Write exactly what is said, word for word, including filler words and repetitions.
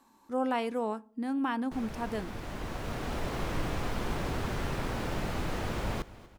रलाय र नों मानो हमथादों.